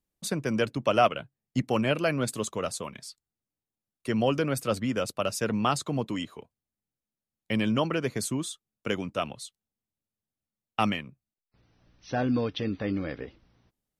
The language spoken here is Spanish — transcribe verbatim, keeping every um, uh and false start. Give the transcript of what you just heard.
entender tu palabra y ponerla en nuestros corazones. Que molde nuestras vidas para ser más como tu Hijo. En el nombre de Jesús, preguntamos. Amén. Salmo ochenta y nueve.